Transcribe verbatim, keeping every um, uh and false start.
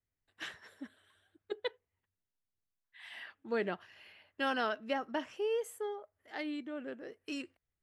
Bueno, no, no, bia bajé eso, ay, no, no, no, y